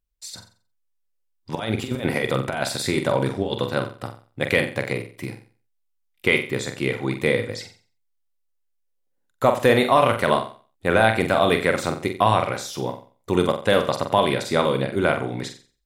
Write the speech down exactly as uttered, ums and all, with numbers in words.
Vain kivenheiton päässä siitä oli huoltoteltta ja kenttäkeittiö. Keittiössä kiehui teevesi. Kapteeni Arkela ja lääkintäalikersantti Aarressuo tulivat teltasta paljasjaloin ja yläruumis